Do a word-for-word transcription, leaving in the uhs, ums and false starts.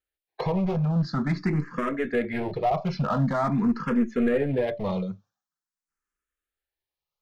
Kommen wir nun zur wichtigen Frage der geographischen Angaben und traditionellen Merkmale.